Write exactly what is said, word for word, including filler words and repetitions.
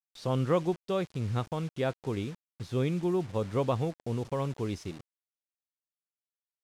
চন্দ্ৰগুপ্তই সিংহাসন ত্যাগ কৰি জৈন গুৰু ভদ্ৰবাহুক অনুসৰণ কৰিছিল।